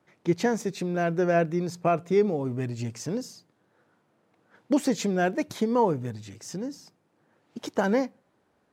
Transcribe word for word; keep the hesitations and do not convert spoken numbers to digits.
geçen seçimlerde verdiğiniz partiye mi oy vereceksiniz? Bu seçimlerde kime oy vereceksiniz? İki tane